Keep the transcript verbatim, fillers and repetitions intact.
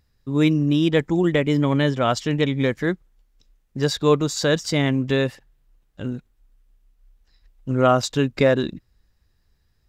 we need a tool that is known as raster calculator. Just go to search and uh, raster cal